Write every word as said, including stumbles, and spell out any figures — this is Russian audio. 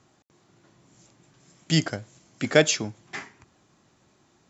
пика пикачу